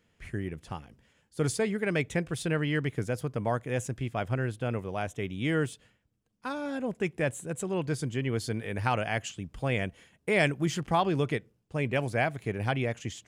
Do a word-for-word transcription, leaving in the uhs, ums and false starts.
period of time. So to say you're going to make ten percent every year because that's what the market S and P five hundred has done over the last eighty years, I don't think that's that's a little disingenuous in, in how to actually plan. And we should probably look at playing devil's advocate and how do you actually